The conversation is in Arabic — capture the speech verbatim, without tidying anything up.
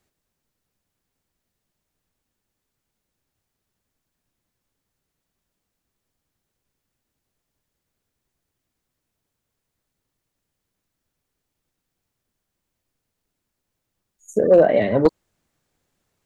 بس يعني